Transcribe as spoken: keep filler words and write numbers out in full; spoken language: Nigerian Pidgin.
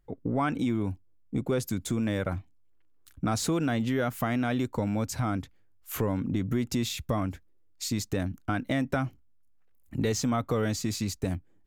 one euro equals to two naira. Na so Nigeria finally comot hand from the British pound system and enter decimal currency system